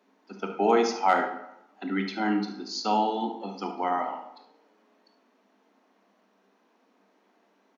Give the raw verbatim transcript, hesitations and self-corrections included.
that the boy's heart had returned to the soul of the world.